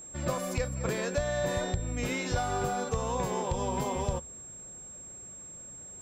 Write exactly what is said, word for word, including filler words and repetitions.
Siempre de mi lado.